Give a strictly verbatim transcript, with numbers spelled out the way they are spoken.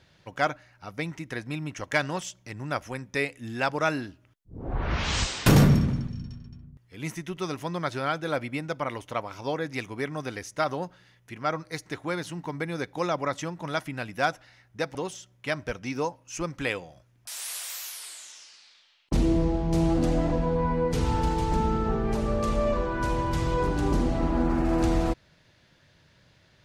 colocar a veintitrés mil michoacanos en una fuente laboral. El Instituto del Fondo Nacional de la Vivienda para los Trabajadores y el Gobierno del Estado firmaron este jueves un convenio de colaboración con la finalidad de apoyar a los que han perdido su empleo.